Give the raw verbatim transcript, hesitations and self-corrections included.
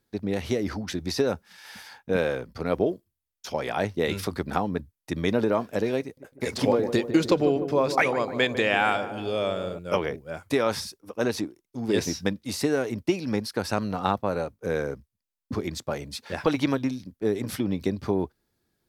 lidt mere her i huset. Vi sidder øh, på Nørrebro, tror jeg. Jeg er ikke fra København, men det minder lidt om. Er det ikke rigtigt? Jeg tror, det er Østerbro på os, men det er ydre Nørrebro. Okay. Ja. Det er også relativt uvæsentligt. Yes. Men I sidder en del mennesker sammen og arbejder øh, på Inspire Energy. Ja. Prøv lige at give mig en lille øh, indflyvning igen på